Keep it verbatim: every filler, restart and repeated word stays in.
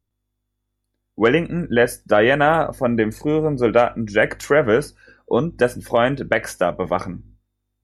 Wellington lässt Diana von dem früheren Soldaten Jack Travis und dessen Freund Baxter bewachen.